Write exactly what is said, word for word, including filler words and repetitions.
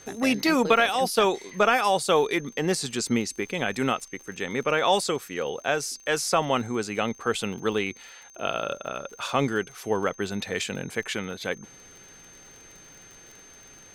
We do, but I also, but I also, it, and this is just me speaking, I do not speak for Jamie, but I also feel, as as someone who as a young person really uh, uh, hungered for representation in fiction, it's like,